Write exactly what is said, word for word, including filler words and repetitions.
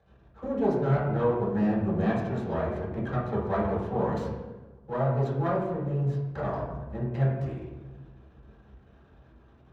Who does not know the man who masters life and becomes a vital force, while his wife remains dull and empty?